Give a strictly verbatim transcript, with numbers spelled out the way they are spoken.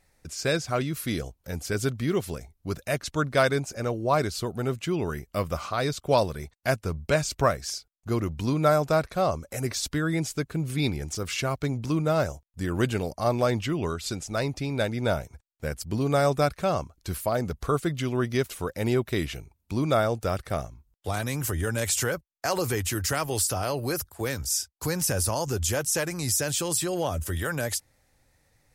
It says how you feel and says it beautifully with expert guidance and a wide assortment of jewelry of the highest quality at the best price. Go to Blue Nile dot com and experience the convenience of shopping Blue Nile, the original online jeweler since nineteen ninety-nine. That's Blue Nile dot com to find the perfect jewelry gift for any occasion. Blue Nile dot com. Planning for your next trip? Elevate your travel style with Quince. Quince has all the jet-setting essentials you'll want for your next